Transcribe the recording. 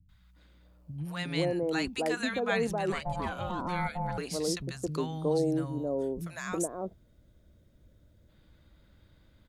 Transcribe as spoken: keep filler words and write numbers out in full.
women, like, because everybody's been like, you know, their relationship is goals, you know, from the outside.